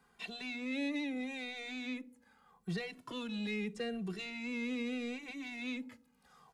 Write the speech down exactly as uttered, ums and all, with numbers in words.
حليت وجاي تقول لي تنبغيك